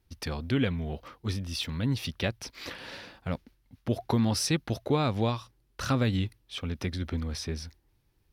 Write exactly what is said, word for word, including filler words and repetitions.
Serviteur de l'amour aux éditions Magnificat. Alors, pour commencer, pourquoi avoir travaillé sur les textes de Benoît seize ?